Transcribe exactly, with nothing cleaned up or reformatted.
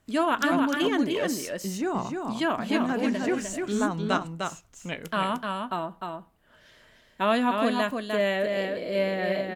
Ja, Anna Morenius. Ja, ja, ja, hon hade just, just, just landat, landat nu. Ja, ja, ja. Ja, jag har ja, kollat, jag har kollat äh, äh,